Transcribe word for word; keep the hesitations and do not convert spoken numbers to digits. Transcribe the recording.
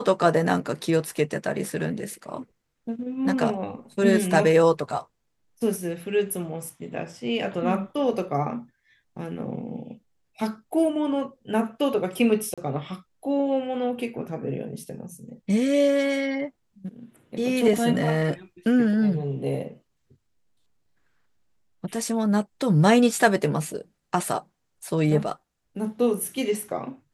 とかでなんか気をつけてたりするんですか？食べなんか、物、フルーツうん、食べな、ようとか。そうです。フルーツも好きだし、あと納うん。豆とか、あの、発酵物、納豆とかキムチとかの発酵物を結構食べるようにしてますね。ええ、うん、やっぱいいです腸内環境をね。良くしてくれるうんうん。んで、私も納豆毎日食べてます。朝。そういえな、ば。納豆好きですか？